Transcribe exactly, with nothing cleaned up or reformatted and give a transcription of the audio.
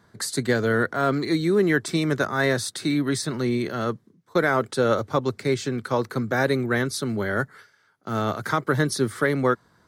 together. Um, you and your team at the I S T recently uh, put out uh, a publication called Combating Ransomware, uh, a comprehensive framework